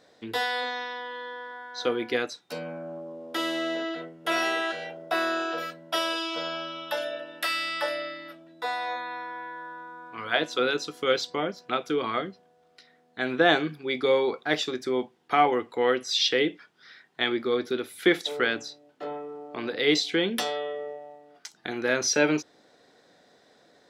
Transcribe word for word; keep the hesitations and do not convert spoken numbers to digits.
So we get alright, so that's the first part, not too hard. And then we go actually to a power chord shape, and we go to the fifth fret on the A string, and then seventh